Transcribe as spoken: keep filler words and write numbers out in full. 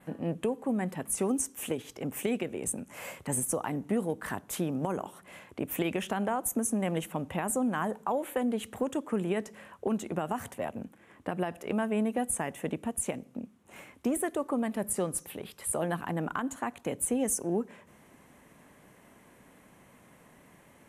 Dokumentationspflicht im Pflegewesen. Das ist so ein Bürokratie-Moloch. Die Pflegestandards müssen nämlich vom Personal aufwendig protokolliert und überwacht werden. Da bleibt immer weniger Zeit für die Patienten. Diese Dokumentationspflicht soll nach einem Antrag der C S U